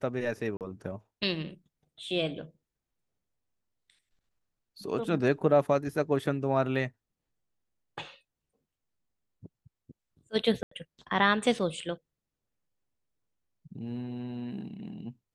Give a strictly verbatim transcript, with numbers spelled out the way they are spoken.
तभी ऐसे ही बोलते हो। हम्म। चलो। सोचो, तुम देख खुराफाती सा क्वेश्चन तुम्हारे लिए। सोचो सोचो, आराम से सोच लो। हम्म,